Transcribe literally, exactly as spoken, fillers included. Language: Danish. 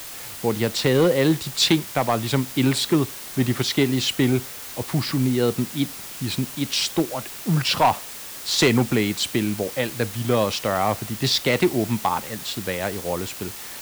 hvor de har taget alle de ting, der var ligesom elsket ved de forskellige spil, og fusioneret dem ind i sådan et stort ultra Xenoblade-spil, hvor alt er vildere og større, fordi det skal det åbenbart altid være i rollespil.